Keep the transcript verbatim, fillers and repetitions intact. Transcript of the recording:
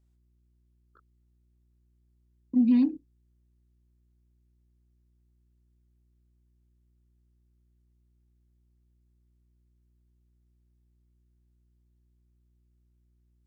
Mh-mh.